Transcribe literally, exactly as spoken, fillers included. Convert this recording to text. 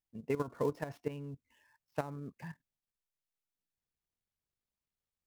They were protesting some